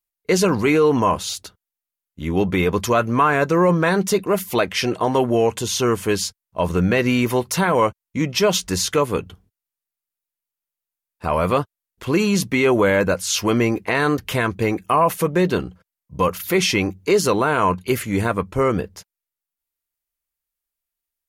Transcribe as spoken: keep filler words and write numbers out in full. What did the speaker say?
is a real must. You will be able to admire the romantic reflection on the water surface of the medieval tower you just discovered. However, please be aware that swimming and camping are forbidden, but fishing is allowed if you have a permit.